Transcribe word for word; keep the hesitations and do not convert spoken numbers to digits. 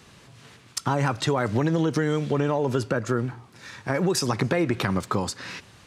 I have two. I have one in the living room, one in Oliver's bedroom. Uh, it works as like a baby cam, of course.